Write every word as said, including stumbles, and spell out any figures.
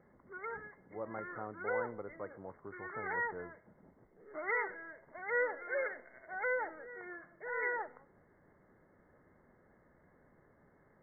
what might sound boring, but it's like the most crucial thing, which is